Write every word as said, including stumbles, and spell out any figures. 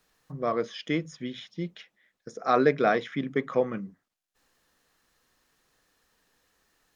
war es stets wichtig, dass alle gleich viel bekommen.